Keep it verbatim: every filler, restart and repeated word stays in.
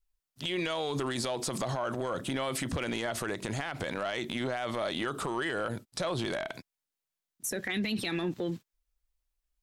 you know the results of the hard work. You know, if you put in the effort, it can happen, right? You have uh, your career tells you that. So kind. Thank you. I'm, we'll